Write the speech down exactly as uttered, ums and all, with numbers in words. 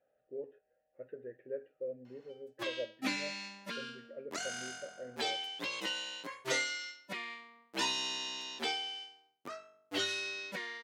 Dort hatte der Kletterer mehrere Karabiner, um sich alle paar Meter einlassen.